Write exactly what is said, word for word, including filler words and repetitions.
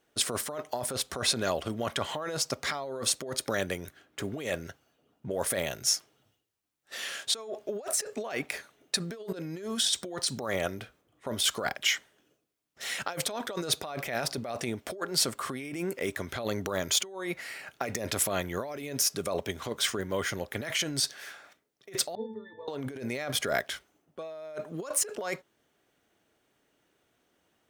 for front office personnel who want to harness the power of sports branding to win more fans. So, what's it like to build a new sports brand from scratch? I've talked on this podcast about the importance of creating a compelling brand story, identifying your audience, developing hooks for emotional connections. It's all very well and good in the abstract, but what's it like